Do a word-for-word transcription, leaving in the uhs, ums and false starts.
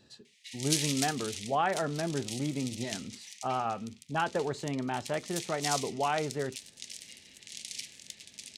losing members. Why are members leaving gyms? Um, not that we're seeing a mass exodus right now, but why is there